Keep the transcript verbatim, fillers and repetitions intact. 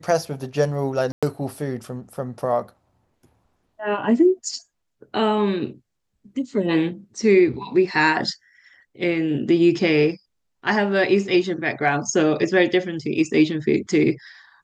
impressed with the general like local food from from Prague. Uh, I think it's um different to what we had in the U K. I have an East Asian background, so it's very different to East Asian food too.